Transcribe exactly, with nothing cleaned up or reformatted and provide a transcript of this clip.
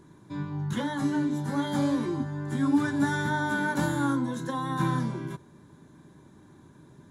Can't explain, you would not understand.